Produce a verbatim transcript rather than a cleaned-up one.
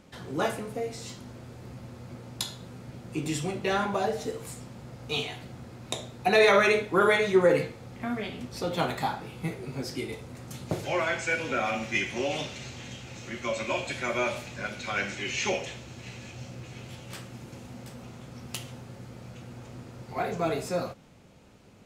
Laughing face. It just went down by itself. Yeah. I know y'all ready. We're ready. You're ready. I'm ready. Still trying to copy. Let's get it. All right, settle down, people. We've got a lot to cover, and time is short. Why is by itself?